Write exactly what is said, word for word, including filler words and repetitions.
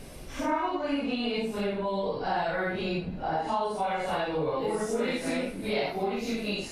Probably the inflatable, uh, or the uh, tallest water slide in the world. It's forty-two, yeah, forty-two feet